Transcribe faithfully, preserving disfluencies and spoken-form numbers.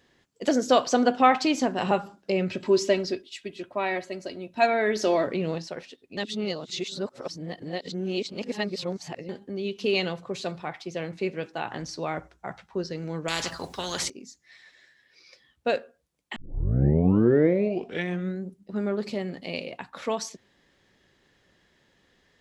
it doesn't stop. Some of the parties have have um, proposed things which would require things like new powers, or you know, sort of in the U K, and of course some parties are in favour of that, and so are are proposing more radical policies. But um, when we're looking uh, across